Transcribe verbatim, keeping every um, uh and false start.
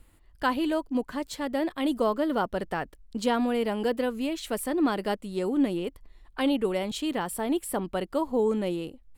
काही लोक मुखाच्छादन आणि गॉगल वापरतात, ज्यामुळे रंगद्रव्ये श्वसनमार्गात येऊ नयेत आणि डोळ्यांशी रासायनिक संपर्क होऊ नये.